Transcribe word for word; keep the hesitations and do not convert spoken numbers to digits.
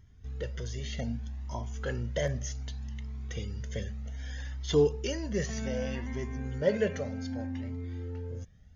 deposition of condensed thin film. So in this way, with magnetron sputtering,